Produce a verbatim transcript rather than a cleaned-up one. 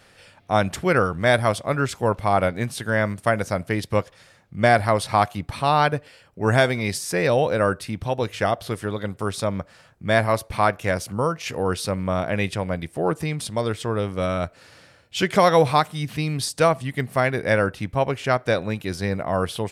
on Twitter, Madhouse underscore pod on Instagram. Find us on Facebook, Madhouse Hockey Pod. We're having a sale at our TeePublic shop, so if you're looking for some Madhouse podcast merch or some uh, N H L ninety-four themes, some other sort of uh, Chicago hockey themed stuff, you can find it at our TeePublic shop. That link is in our social